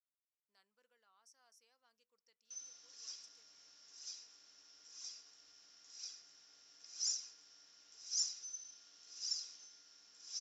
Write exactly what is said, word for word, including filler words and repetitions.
நண்பர்கள் ஆசை ஆசையா வாங்கி கொடுத்த டிவியை போய் உடைச்சிட்டேங்க.